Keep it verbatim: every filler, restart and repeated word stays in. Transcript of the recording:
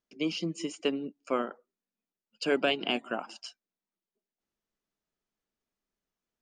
ignition system for turbine aircraft.